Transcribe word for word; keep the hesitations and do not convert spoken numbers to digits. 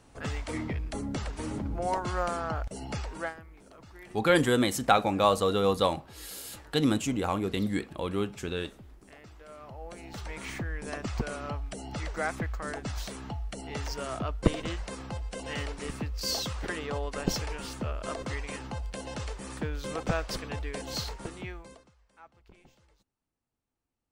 I think you're getting more uh, RAM. 我个人觉得每次打广告的时候，就有种跟你们距离好像有点远，我就觉得。And uh, always make sure that um, your graphic card is uh, updated, and if it's pretty old, I suggest uh, upgrading it, because what that's gonna do is the new